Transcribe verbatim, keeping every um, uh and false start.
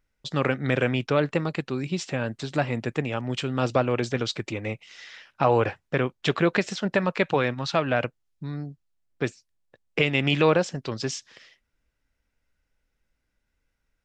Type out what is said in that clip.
No, re- me remito al tema que tú dijiste antes, la gente tenía muchos más valores de los que tiene ahora, pero yo creo que este es un tema que podemos hablar, mm, pues, en mil horas, entonces